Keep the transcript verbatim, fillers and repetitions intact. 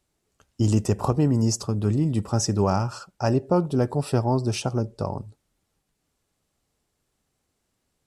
Il était Premier ministre de l'Île-du-Prince-Édouard à l'époque de la conférence de Charlottetown.